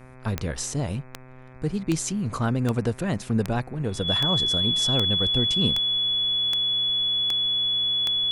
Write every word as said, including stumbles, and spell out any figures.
I dare say, but he'd be seen climbing over the fence from the back windows of the houses on each side of number thirteen.